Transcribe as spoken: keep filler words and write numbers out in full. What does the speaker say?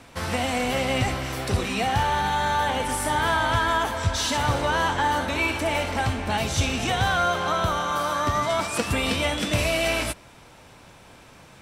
ねえとりあえずさシャワー浴びて乾杯しよう